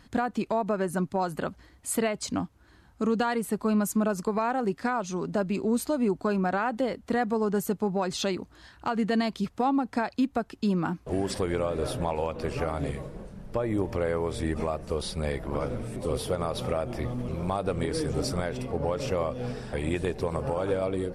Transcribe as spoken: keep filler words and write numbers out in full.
prati obavezan pozdrav srećno. Rudari sa kojima smo razgovarali kažu da bi uslovi u kojima rade trebalo da se poboljšaju, ali da nekih pomaka ipak ima. Uslovi rada su malo otežani, pa i u prevozi, blato, sneg, to sve nas prati. Mada mislim da se nešto poboljšava i ide to na bolje, ali